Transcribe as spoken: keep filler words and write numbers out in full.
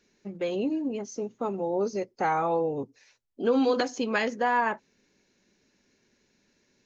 bem assim famoso e tal. No mundo assim mais da